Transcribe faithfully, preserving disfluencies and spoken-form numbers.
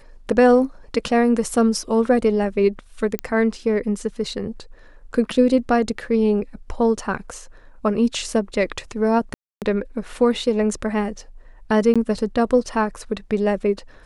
The bill, declaring the sums already levied for the current year insufficient, concluded by decreeing a poll tax on each subject throughout the kingdom of four shillings per head, adding that a double tax would be levied